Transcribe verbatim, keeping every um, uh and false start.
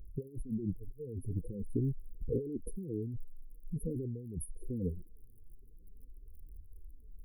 He hasn't been prepared for the question, but when it came, he felt a moment's tremor.